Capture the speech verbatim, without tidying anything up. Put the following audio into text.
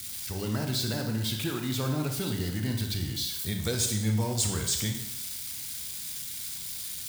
and Madison Avenue Securities are not affiliated entities. Investing involves risk.